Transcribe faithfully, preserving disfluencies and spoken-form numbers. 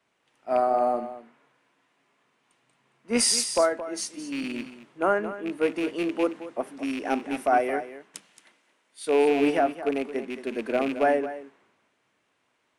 Um, this part is the non-inverting input of the amplifier. So we have connected it to the ground wire.